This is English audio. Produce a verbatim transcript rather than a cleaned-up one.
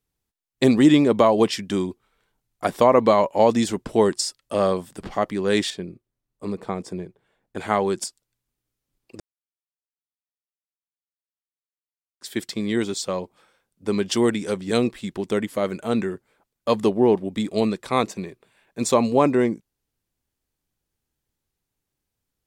In reading about what you do, I thought about all these reports of the population on the continent and how it's fifteen years or so, the majority of young people, thirty-five and under, of the world will be on the continent. And so I'm wondering,